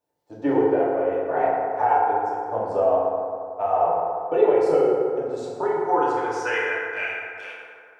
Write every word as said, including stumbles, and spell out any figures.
to do it that way. Right. It happens, it comes up. Uh, but anyway, so the Supreme Court is going to say that, that, that